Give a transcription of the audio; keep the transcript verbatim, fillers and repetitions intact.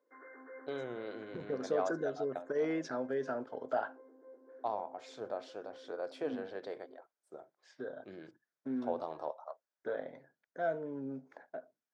嗯嗯嗯，有时候真的了解了，是非常非常头大。哦，是的是的是的，确实嗯，是这个样子。是，嗯，头嗯，疼头疼。对，但呃